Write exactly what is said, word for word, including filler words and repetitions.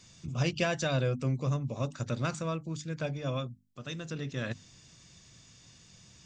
भाई क्या चाह रहे हो? तुमको हम बहुत खतरनाक सवाल पूछ ले ताकि आवाज पता ही ना चले क्या है।